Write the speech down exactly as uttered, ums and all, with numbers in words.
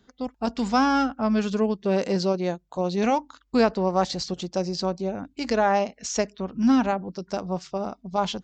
А това, между другото, е, е зодия Козирог, която във вашия случай тази зодия играе сектор на работата в вашата